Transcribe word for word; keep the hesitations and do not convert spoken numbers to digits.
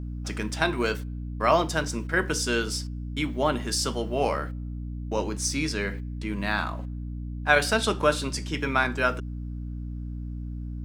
to contend with, for all intents and purposes, he won his civil war. What would Caesar do now? Our essential question to keep in mind throughout the